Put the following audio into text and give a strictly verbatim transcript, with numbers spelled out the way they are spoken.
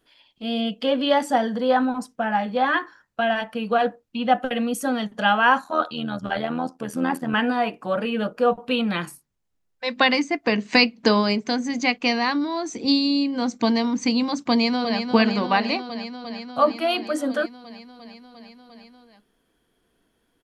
Eh, ¿qué día saldríamos para allá para que igual pida permiso en el trabajo y nos vayamos pues una semana de corrido? ¿Qué opinas? Me parece perfecto. Entonces ya quedamos y nos ponemos, seguimos poniendo de acuerdo, ¿vale? Ok, pues entonces